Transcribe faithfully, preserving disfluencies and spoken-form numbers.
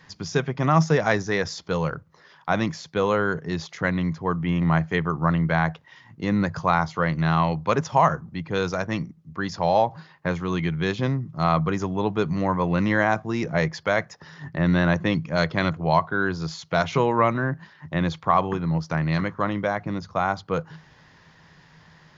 specific, and I'll say Isaiah Spiller. I think Spiller is trending toward being my favorite running back in the class right now, but it's hard because I think Breece Hall has really good vision, uh, but he's a little bit more of a linear athlete, I expect. And then I think uh, Kenneth Walker is a special runner and is probably the most dynamic running back in this class. But